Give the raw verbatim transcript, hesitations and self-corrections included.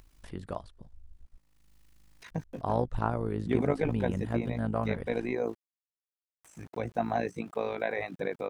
his gospel. All power is Yo given creo que to los me in heaven calcetines and on que he earth. perdido si cuestan más de cinco dólares entre todos.